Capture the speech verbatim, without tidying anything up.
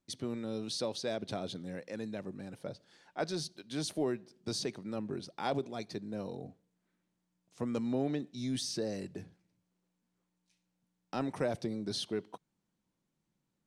teaspoon of self-sabotage in there, and it never manifests. I just, just for the sake of numbers, I would like to know, from the moment you said, I'm crafting the script